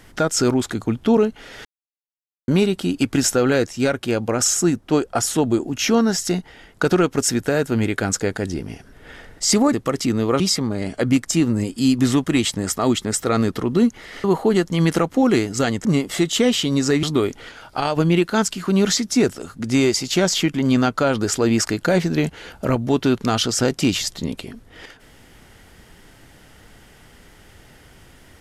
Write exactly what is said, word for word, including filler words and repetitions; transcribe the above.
интерпретация русской культуры Америки и представляет яркие образцы той особой учености, которая процветает в Американской академии. Сегодня партийные независимые, объективные и безупречные с научной стороны труды выходят не в метрополии, заняты все чаще не звездой, а в американских университетах, где сейчас чуть ли не на каждой славистской кафедре работают наши соотечественники.